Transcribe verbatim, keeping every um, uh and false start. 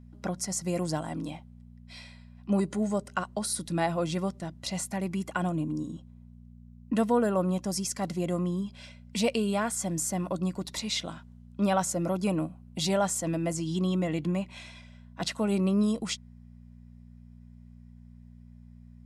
Proces v Jeruzalémě. Můj původ a osud mého života přestaly být anonymní. Dovolilo mě to získat vědomí, že i já jsem sem odnikud přišla. Měla jsem rodinu, žila jsem mezi jinými lidmi, ačkoliv nyní už